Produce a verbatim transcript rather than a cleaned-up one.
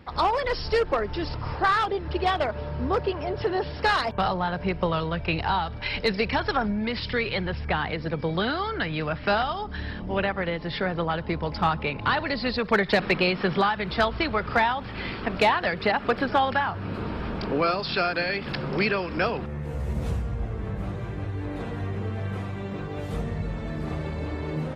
all in a stupor, just crowded together, looking into the sky. Well, a lot of people are looking up. It's because of a mystery in the sky. Is it a balloon, a U F O? Well, whatever it is, it sure has a lot of people talking. Eyewitness News reporter Jeff Begase is live in Chelsea, where crowds have gathered. Jeff, what's this all about? Well, Sade, we don't know.